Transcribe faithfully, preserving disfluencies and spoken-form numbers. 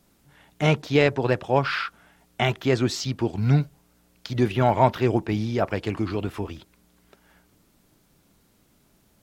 inquiets pour des proches, inquiets aussi pour nous, qui devions rentrer au pays après quelques jours d'euphorie.